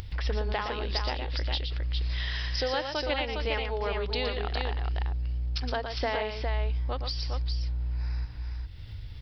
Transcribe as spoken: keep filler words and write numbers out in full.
maximum value of static friction. So let's look at an example where we do know that. Let's say, whoops, whoops.